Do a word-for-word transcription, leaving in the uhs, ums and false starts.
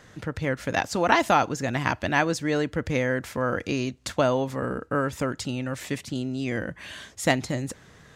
prepared for that. So what I thought was going to happen, I was really prepared for a twelve or, or thirteen or fifteen year sentence.